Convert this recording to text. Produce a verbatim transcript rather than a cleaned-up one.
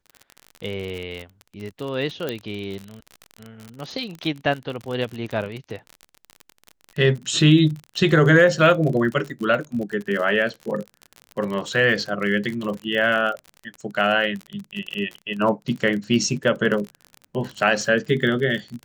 Eh, y de todo eso, de que no, no sé en qué tanto lo podría aplicar, ¿viste? Eh, sí, sí, creo que debe ser algo como que muy particular, como que te vayas por, por no sé, desarrollo de tecnología enfocada en, en, en- en óptica, en física, pero, uf, sabes, sabes que creo que